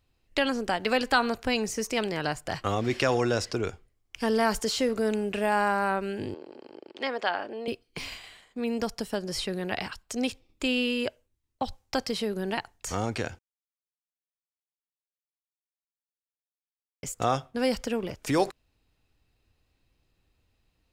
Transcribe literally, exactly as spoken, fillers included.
Det, något sånt där. Det var lite annat poängsystem när jag läste. Ja, vilka år läste du? Jag läste tjugohundra... Nej, vänta. Ni... Min dotter föddes tjugohundraett. nittioåtta till tjugohundraett. Ja, okej. Okay. Ja. Det var jätteroligt. För jag...